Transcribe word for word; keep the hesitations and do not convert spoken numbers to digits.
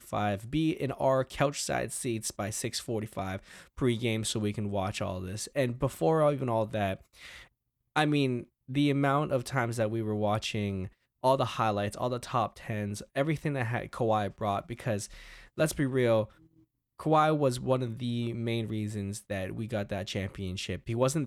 five B in our couch side seats by six forty-five pregame so we can watch all this. And before even all that, I mean, the amount of times that we were watching all the highlights, all the top tens, everything that had Kawhi brought, because let's be real, Kawhi was one of the main reasons that we got that championship. He wasn't